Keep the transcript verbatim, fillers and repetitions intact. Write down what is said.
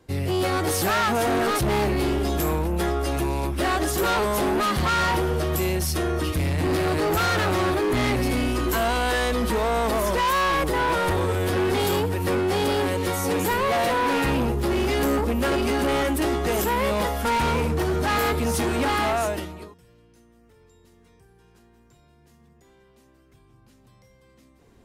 You're the spark to my berry. No more. You're the smoke to my heart. This can't. You're the one I wanna marry. I'm yours. Spread the word for me, for me. Since I like me, for you, open up your hands and then you're free. Look into your heart and you.